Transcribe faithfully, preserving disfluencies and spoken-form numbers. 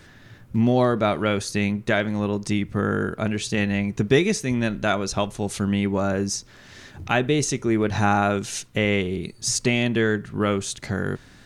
more about roasting, diving a little deeper, understanding. The biggest thing that, that was helpful for me was I basically would have a standard roast curve.